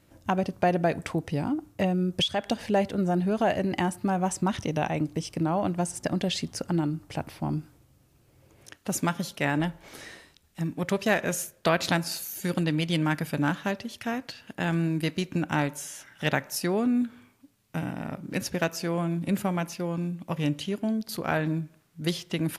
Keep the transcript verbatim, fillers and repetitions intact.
arbeitet beide bei Utopia. Ähm, beschreibt doch vielleicht unseren HörerInnen erstmal, was macht ihr da eigentlich genau und was ist der Unterschied zu anderen Plattformen? Das mache ich gerne. Ähm, Utopia ist Deutschlands führende Medienmarke für Nachhaltigkeit. Ähm, wir bieten als Redaktion äh, Inspiration, Information, Orientierung zu allen wichtigen